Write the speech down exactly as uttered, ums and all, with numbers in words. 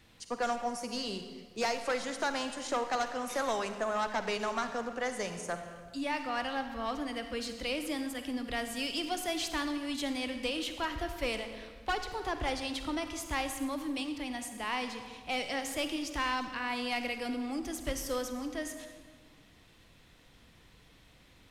porque eu não consegui ir. E aí foi justamente o show que ela cancelou, então eu acabei não marcando presença. E agora ela volta, né, depois de treze anos aqui no Brasil, e você está no Rio de Janeiro desde quarta-feira. Pode contar pra gente como é que está esse movimento aí na cidade? É, eu sei que está aí agregando muitas pessoas, muitas...